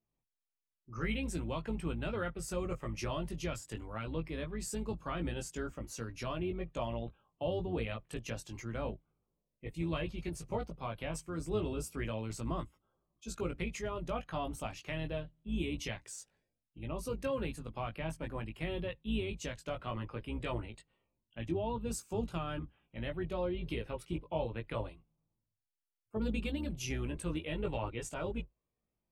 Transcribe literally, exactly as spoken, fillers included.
Greetings and welcome to another episode of From John to Justin, where I look at every single Prime Minister from Sir John E. Macdonald all the way up to Justin Trudeau. If you like, you can support the podcast for as little as three dollars a month. Just go to patreon.com slash Canada EHX. You can also donate to the podcast by going to Canada E H X dot com and clicking donate. I do all of this full time, and every dollar you give helps keep all of it going. From the beginning of June until the end of August, I will be